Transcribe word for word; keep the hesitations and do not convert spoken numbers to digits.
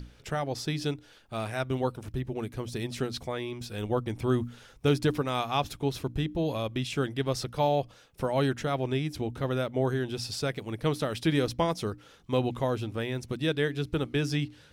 travel season. Uh, have been working for people when it comes to insurance claims and working through those different uh, obstacles for people. Uh, be sure and give us a call for all your travel needs. We'll cover that more here in just a second when it comes to our studio sponsor, Mobile Cars and Vans. But, yeah, Derek, just been a busy